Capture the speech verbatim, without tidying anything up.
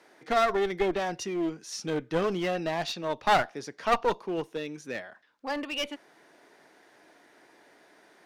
The car, we're going to go down to Snowdonia National Park. There's a couple cool things there. When do we get to...